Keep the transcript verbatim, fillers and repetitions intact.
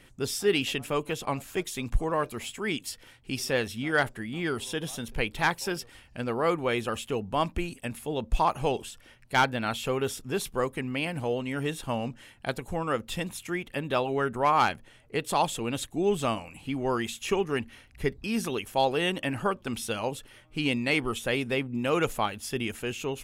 The city should focus on fixing Port Arthur streets. He says year after year, citizens pay taxes and the roadways are still bumpy and full of potholes. Cárdenas showed us this broken manhole near his home at the corner of tenth Street and Delaware Drive. It's also in a school zone. He worries children could easily fall in and hurt themselves. He and neighbors say they've notified city officials